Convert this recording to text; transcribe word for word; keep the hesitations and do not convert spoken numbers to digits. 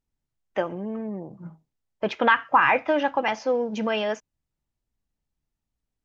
Então, então, tipo, na quarta eu já começo de manhã